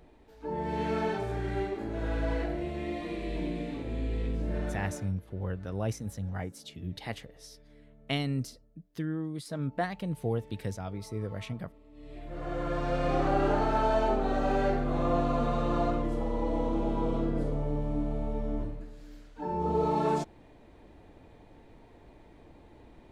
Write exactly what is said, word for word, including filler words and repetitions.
It's asking for the licensing rights to Tetris. And through some back and forth, because obviously the Russian government